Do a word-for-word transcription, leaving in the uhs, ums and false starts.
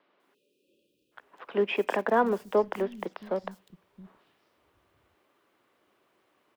включи программу сто плюс пятьсот